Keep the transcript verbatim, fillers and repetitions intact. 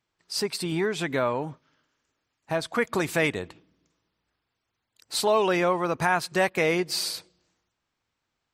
sixty years ago has quickly faded. Slowly over the past decades,